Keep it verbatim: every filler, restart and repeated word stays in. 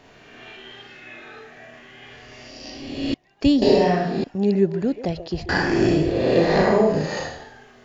ты я не люблю таких как ты это робот